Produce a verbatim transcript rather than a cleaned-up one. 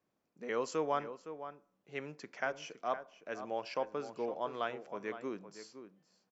They also want him to catch up as more shoppers go online for their goods.